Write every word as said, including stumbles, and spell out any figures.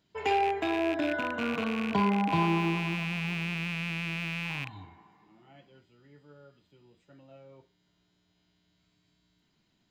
Alright, there's the reverb. Let's do a little tremolo.